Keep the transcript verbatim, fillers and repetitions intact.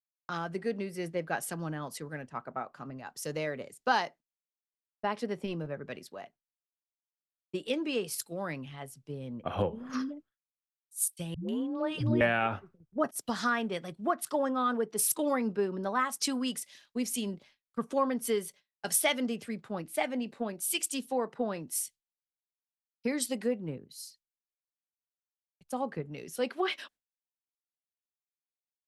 Uh, the good news is they've got someone else who we're going to talk about coming up. So there it is. But back to the theme of Everybody's Wet. The N B A scoring has been oh. insane lately. Yeah. What's behind it? Like, what's going on with the scoring boom? In the last two weeks, we've seen performances of seventy-three points, seventy points, sixty-four points. Here's the good news. It's all good news. Like, what?